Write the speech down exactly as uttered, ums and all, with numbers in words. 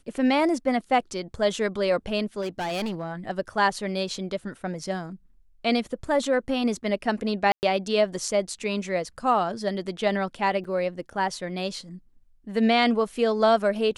If a man has been affected pleasurably or painfully by anyone of a class or nation different from his own, and if the pleasure or pain has been accompanied by the idea of the said stranger as cause under the general category of the class or nation, the man will feel love or hatred